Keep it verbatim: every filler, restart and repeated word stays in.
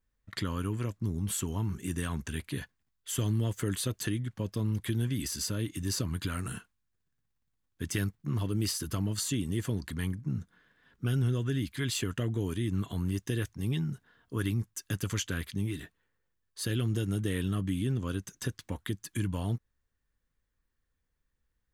Klar over at noen så ham i det antrekket, så han må ha følt seg trygg på at han kunne vise seg i de samme klærne. Betjenten hadde mistet ham av syne i folkemengden, men hun hadde likevel kjørt av gårde i den angitte retningen og ringt etter forsterkninger, selv om denne delen av byen var et tettpakket urbant